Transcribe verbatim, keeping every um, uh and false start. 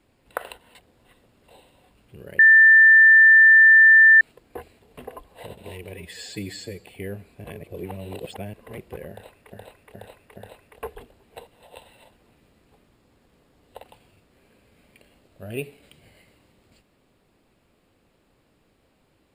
Right. Anybody seasick here? And I'll even know what's that right there. Righty.